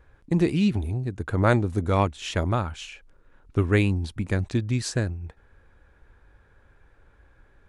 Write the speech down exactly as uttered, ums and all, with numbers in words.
In the evening, at the command of the god Shamash, the rains began to descend.